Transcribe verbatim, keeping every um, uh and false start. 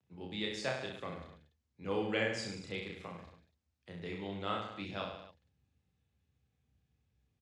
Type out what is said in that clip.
will be accepted from it, no ransom taken from it, and they will not be held.